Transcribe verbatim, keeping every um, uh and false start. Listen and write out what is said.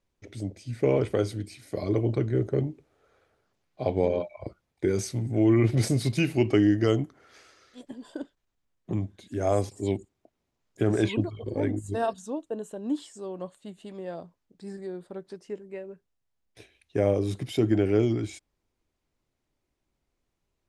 ein bisschen tiefer. Ich weiß nicht, wie tief wir alle runtergehen können. Aber der ist wohl ein bisschen zu tief runtergegangen. Und ja, also, wir haben echt unsere Hundertprozent. Es eigenen. wäre absurd, wenn es dann nicht so noch viel, viel mehr riesige, verrückte Tiere gäbe. Ja, also es gibt ja generell, ich